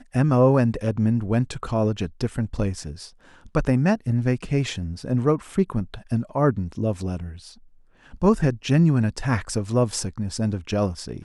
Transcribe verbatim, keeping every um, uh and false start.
M O and Edmund went to college at different places, but they met in vacations and wrote frequent and ardent love letters. Both had genuine attacks of lovesickness and of jealousy,